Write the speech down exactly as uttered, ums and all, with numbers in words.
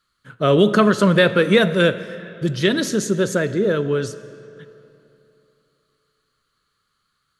Uh, we'll cover some of that, but yeah, the the genesis of this idea was